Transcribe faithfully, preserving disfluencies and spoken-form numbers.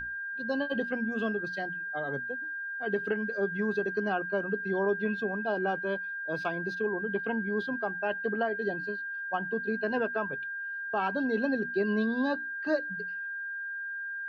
തന്നെ different views ഉണ്ട് Christianity അകത്ത്. ഡിഫറെന്റ് വ്യൂസ് എടുക്കുന്ന ആൾക്കാരുണ്ട്, തിയോളജിയൻസും ഉണ്ട്, അല്ലാത്ത സയന്റിസ്റ്റുകളും ഉണ്ട്. ഡിഫറെന്റ് വ്യൂസും കമ്പാറ്റബിൾ ആയിട്ട് ജെനസിസ് വൺ ടു ത്രീ തന്നെ വെക്കാൻ പറ്റും. അപ്പൊ അത് നിലനിൽക്കെ നിങ്ങൾക്ക്